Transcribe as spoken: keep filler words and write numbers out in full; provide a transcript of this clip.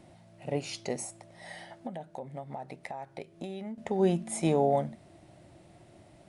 richtest. Und da kommt nochmal die Karte Intuition.